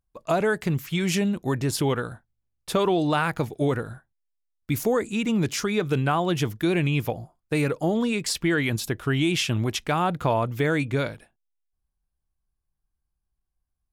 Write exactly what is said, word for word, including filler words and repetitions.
utter confusion or disorder, total lack of order. Before eating the tree of the knowledge of good and evil, they had only experienced a creation which God called very good.